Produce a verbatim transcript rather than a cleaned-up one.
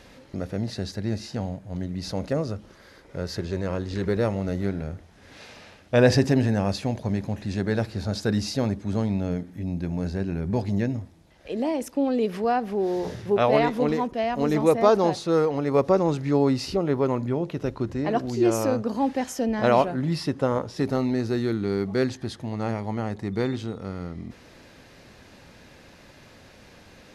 Ma famille s'est installée ici en, en mille huit cent quinze. Euh, C'est le général Ligier Belair, mon aïeul, euh, à la septième génération, premier comte Ligier Belair, qui s'installe ici en épousant une, une demoiselle bourguignonne. Et là, est-ce qu'on les voit, vos, vos Alors pères, les, vos grands-pères, vos ancêtres? On ne les voit pas dans ce bureau ici, on les voit dans le bureau qui est à côté. Alors, qui est a... ce grand personnage? Alors, lui, c'est un, c'est un de mes aïeuls belges, parce que mon arrière-grand-mère était belge. Euh...